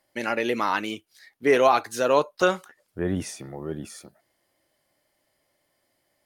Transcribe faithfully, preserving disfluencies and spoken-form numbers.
menare le mani, vero Axaroth? Verissimo, verissimo.